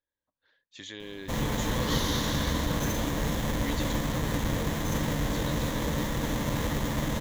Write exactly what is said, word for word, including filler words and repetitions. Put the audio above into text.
其实有的时候是运气就